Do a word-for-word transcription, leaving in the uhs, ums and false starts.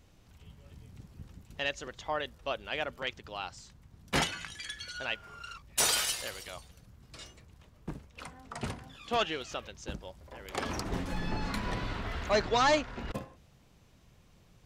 And it's a retarded button. I gotta break the glass. And I... There we go. Told you it was something simple. There we go. Like, why?